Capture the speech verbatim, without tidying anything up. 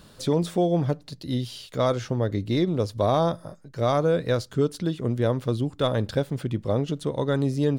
Forum hatte ich gerade schon mal gegeben. Das war gerade erst kürzlich und wir haben versucht, da ein Treffen für die Branche zu organisieren.